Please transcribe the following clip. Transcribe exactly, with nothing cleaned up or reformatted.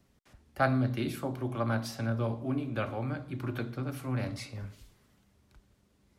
Tanmateix fou proclamat senador únic de Roma i protector de Florència.